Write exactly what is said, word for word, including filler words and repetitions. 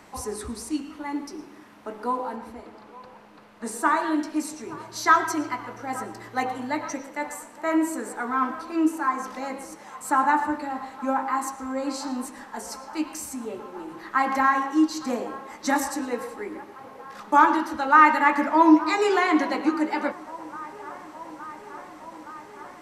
who see plenty but go unfed. The silent history, shouting at the present, like electric fences around king-size beds. South Africa, your aspirations asphyxiate me. I die each day just to live free. Bonded to the lie that I could own any land that you could ever